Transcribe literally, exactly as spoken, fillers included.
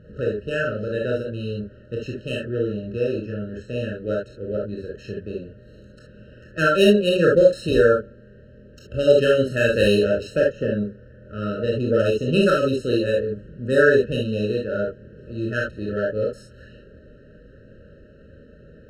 play the piano, but that doesn't mean that you can't really engage and understand what what music should be. Now, in, in your books here, Paul Jones has a uh, section uh, that he writes, and he's obviously uh, very opinionated. Uh, you have to be to write books.